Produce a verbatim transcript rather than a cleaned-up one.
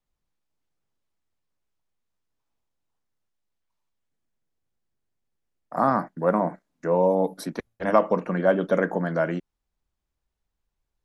Ah, bueno, yo, si tienes la oportunidad, yo te recomendaría